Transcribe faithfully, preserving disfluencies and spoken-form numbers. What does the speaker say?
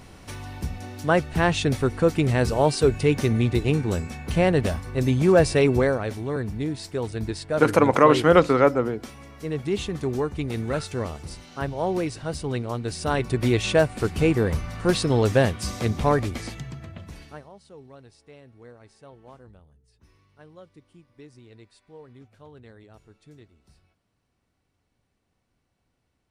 My passion for cooking has also taken me to England, Canada, and the U S A where I've learned new skills and discovered تفطر مكرونه بشاميل وتتغدى بيض. In addition to working in restaurants, I'm always hustling on the side to be a chef for catering, personal events, and parties. I also run a stand where I sell watermelons. I love to keep busy and explore new culinary opportunities.